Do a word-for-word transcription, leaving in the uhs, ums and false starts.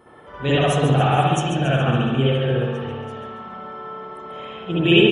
wenn er von David in seiner Familie gehört hat. Im